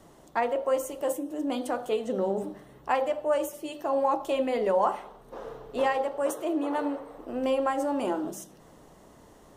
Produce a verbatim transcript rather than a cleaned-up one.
Aí depois fica simplesmente ok de novo. Aí depois fica um ok melhor. E aí depois termina meio mais ou menos.